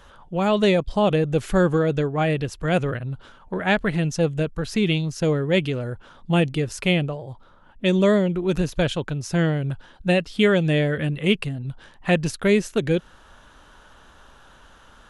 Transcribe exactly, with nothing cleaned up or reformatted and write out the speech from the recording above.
While they applauded the fervor of their riotous brethren, were apprehensive that proceedings so irregular might give scandal, and learned with especial concern that here and there an Achan had disgraced the good